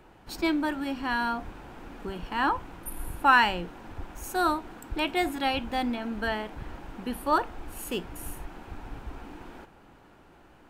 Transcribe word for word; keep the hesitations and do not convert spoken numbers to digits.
Which number we have? We have five. So let us write the number before six.